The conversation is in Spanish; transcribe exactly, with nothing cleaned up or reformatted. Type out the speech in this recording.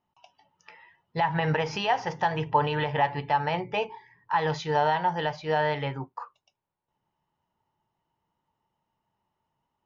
Las membresías están disponibles gratuitamente a los ciudadanos de la ciudad de Leduc.